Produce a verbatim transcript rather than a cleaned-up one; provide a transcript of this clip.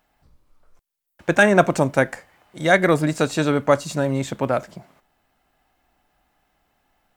Pytanie na początek. Jak rozliczać się, żeby płacić najmniejsze podatki?